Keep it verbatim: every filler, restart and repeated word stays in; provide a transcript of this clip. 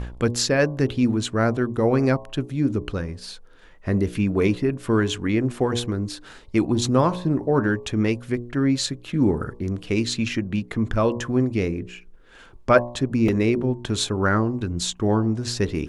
but said that he was rather going up to view the place, and if he waited for his reinforcements, it was not in order to make victory secure in case he should be compelled to engage, but to be enabled to surround and storm the city.